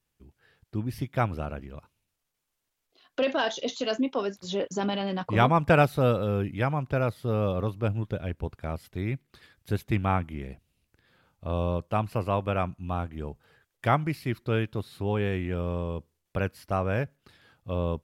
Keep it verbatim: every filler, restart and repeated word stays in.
Tu by si kam zaradila? Prepáč, ešte raz mi povedz, že zamerané na koho? Ja mám teraz, ja mám teraz rozbehnuté aj podcasty Cesty mágie. Tam sa zaoberám mágiou. Kam by si v tejto svojej predstave